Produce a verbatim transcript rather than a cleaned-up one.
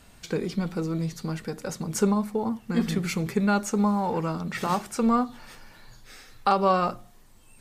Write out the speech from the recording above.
Stelle ich mir persönlich zum Beispiel jetzt erstmal ein Zimmer vor, ne? Mhm. Typisch ein Kinderzimmer oder ein Schlafzimmer. Aber